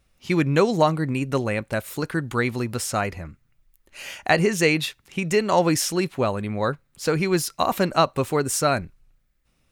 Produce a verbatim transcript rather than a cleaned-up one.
He would no longer need the lamp that flickered bravely beside him. At his age, he didn't always sleep well anymore, so he was often up before the sun.